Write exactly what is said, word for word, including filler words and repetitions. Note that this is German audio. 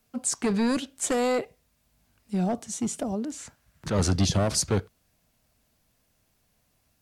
Gewürze, ja, das ist alles. Also die Schafsböcke